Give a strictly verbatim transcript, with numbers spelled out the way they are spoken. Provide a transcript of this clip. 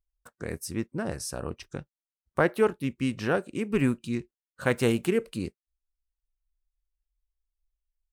легкая цветная сорочка, потертый пиджак и брюки, хотя и крепкие.